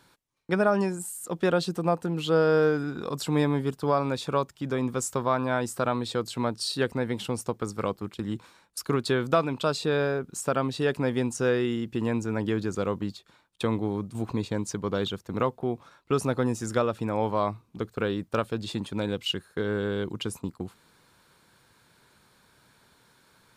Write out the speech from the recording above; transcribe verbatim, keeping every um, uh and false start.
Generalnie opiera się to na tym, że otrzymujemy wirtualne środki do inwestowania i staramy się otrzymać jak największą stopę zwrotu, czyli w skrócie w danym czasie staramy się jak najwięcej pieniędzy na giełdzie zarobić w ciągu dwóch miesięcy bodajże w tym roku, plus na koniec jest gala finałowa, do której trafia dziesięciu najlepszych yy, uczestników.